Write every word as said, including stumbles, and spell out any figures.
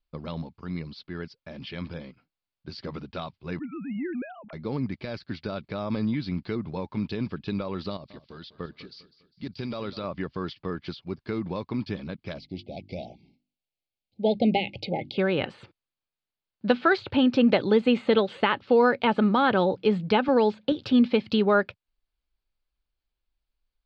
the realm of premium spirits and champagne. Discover the top flavors of the year now by going to Caskers dot com and using code welcome ten for ten dollars off your first purchase. Get ten dollars off your first purchase with code welcome ten at Caskers dot com. Welcome back to our Curious. The first painting that Lizzie Siddall sat for as a model is Deverell's eighteen fifty work